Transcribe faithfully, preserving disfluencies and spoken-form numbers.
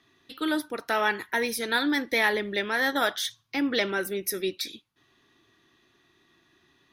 Los vehículos portaban, adicionalmente al emblema de Dodge, emblemas Mitsubishi.